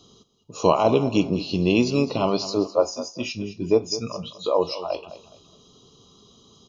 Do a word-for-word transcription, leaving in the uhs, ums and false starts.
Vor allem gegen Chinesen kam es zu rassistischen Gesetzen und zu Ausschreitungen.